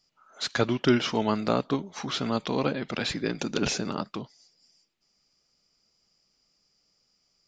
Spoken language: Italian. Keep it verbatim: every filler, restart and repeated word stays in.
Scaduto il suo mandato, fu senatore e presidente del Senato.